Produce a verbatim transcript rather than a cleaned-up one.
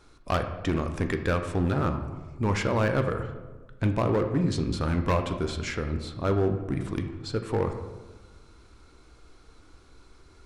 I do not think it doubtful now, nor shall I ever, and by what reasons I am brought to this assurance I will briefly set forth.